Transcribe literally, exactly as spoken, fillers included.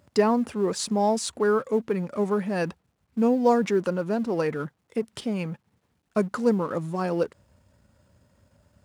Down through a small square opening overhead, no larger than a ventilator, it came, a glimmer of violet